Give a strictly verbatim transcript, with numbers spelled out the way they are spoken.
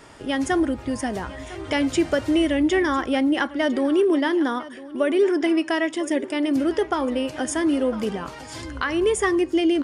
यांचा मृत्यू झाला. त्यांची पत्नी रंजना यांनी आपल्या दोन्ही मुलांना वडील हृदयविकाराच्या झटक्याने मृत पावले असा निरोप दिला. आईने सांगितलेली